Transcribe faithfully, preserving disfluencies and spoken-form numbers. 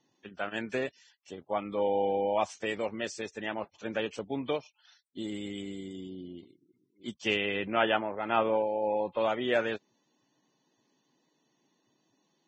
perfectamente que cuando hace dos meses teníamos treinta y ocho puntos y, y que no hayamos ganado todavía desde